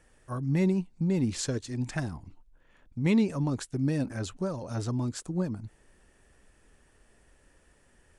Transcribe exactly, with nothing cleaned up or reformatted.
are many, many such in town, many amongst the men as well as amongst the women.